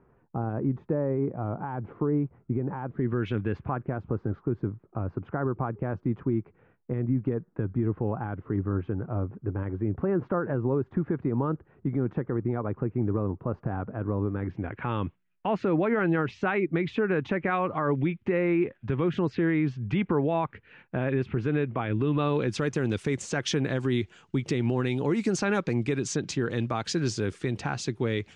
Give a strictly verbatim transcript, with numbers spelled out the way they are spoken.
uh, each day, uh, ad-free. You get an ad-free version of this podcast plus an exclusive uh, subscriber podcast each week, and you get the beautiful ad-free version of the magazine. Plans start as low as two hundred fifty dollars a month. You can go check everything out by clicking the Relevant Plus tab at relevant magazine dot com. Also, while you're on our site, make sure to check out our weekday devotional series, Deeper Walk. Uh, it is presented by Lumo. It's right there in the faith section every weekday morning, or you can sign up and get it sent to your inbox. It is a fantastic way